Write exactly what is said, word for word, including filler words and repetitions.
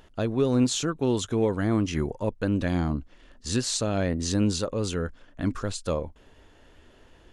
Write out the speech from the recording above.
I will in circles go around you, up and down, this side, then the other, and presto.